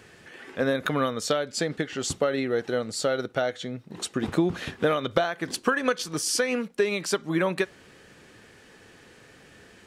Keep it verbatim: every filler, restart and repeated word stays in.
And then coming on the side, same picture of Spidey right there on the side of the packaging. Looks pretty cool. Then on the back, it's pretty much the same thing except we don't get